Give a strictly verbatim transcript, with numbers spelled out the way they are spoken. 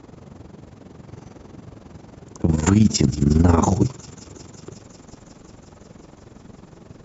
Выйти нахуй.